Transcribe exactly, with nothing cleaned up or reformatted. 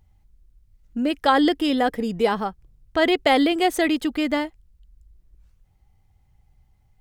में कल्ल केला खरीदेआ हा पर एह् पैह्लें गै सड़ी चुके दा ऐ।